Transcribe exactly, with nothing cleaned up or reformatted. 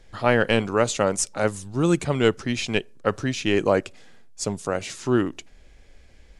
higher end restaurants, I've really come to appreciate appreciate like some fresh fruit,